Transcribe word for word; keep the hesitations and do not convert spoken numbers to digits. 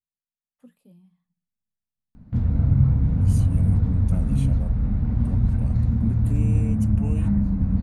Por quê? Isso ia não está a deixar lá procurado. Porque depois.